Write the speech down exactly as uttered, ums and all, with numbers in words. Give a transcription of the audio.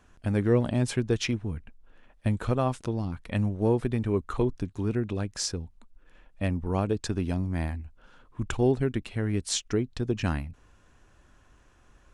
And the girl answered that she would, and cut off the lock, and wove it into a coat that glittered like silk, and brought it to the young man, who told her to carry it straight to the giant.